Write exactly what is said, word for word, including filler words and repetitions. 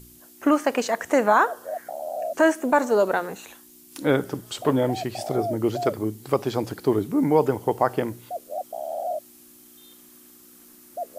plus jakieś aktywa, to jest bardzo dobra myśl. To przypomniała mi się historia z mojego życia, to był dwa tysiące któryś. Byłem młodym chłopakiem.